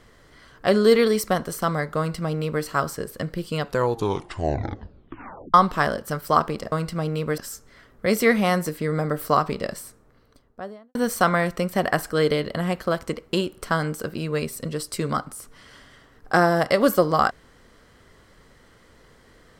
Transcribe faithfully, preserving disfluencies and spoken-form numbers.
I literally spent the summer going to my neighbors' houses and picking up their old electronics. Palm Pilots and floppy disks. Going to my neighbors. Raise your hands if you remember floppy disks. By the end of the summer, things had escalated and I had collected eight tons of e-waste in just two months. Uh, it was a lot.